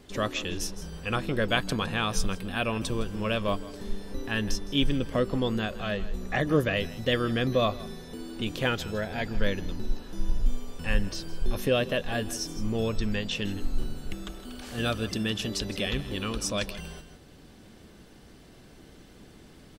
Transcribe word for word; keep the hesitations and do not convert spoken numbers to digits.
structures, and I can go back to my house and I can add on to it and whatever. And even the Pokemon that I aggravate, they remember the encounter where I aggravated them. And I feel like that adds more dimension, another dimension to the game, you know, it's like